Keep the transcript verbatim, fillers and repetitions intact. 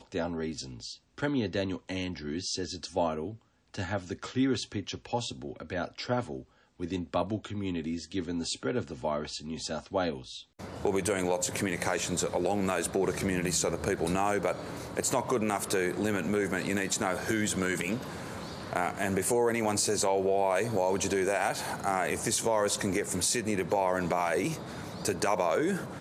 lockdown reasons. Premier Daniel Andrews says it's vital to have the clearest picture possible about travel within bubble communities given the spread of the virus in New South Wales. We'll be doing lots of communications along those border communities so that people know, but it's not good enough to limit movement. You need to know who's moving. Uh, and before anyone says, oh, why, why would you do that? Uh, if this virus can get from Sydney to Byron Bay to Dubbo,